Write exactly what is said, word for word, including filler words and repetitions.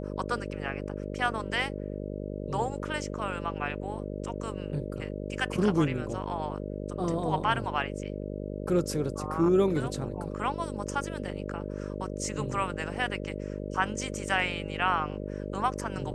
어떤 느낌인지 알겠다. 피아노인데 너무 클래시컬 음악 말고 조금 그러니까. 띠까띠까 거리면서 어, 좀 어, 템포가 어, 빠른 거 말이지. 그렇지 그렇지. 아, 그런 게 좋지 않을까. 어, 그런 거는 뭐 찾으면 되니까. 어, 지금 음. 그러면 내가 해야 될 게 반지 디자인이랑 음악 찾는 거